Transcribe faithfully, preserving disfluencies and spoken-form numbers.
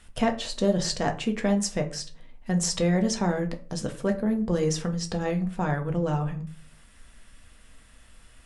Ketch stood a statue transfixed and stared as hard as the flickering blaze from his dying fire would allow him.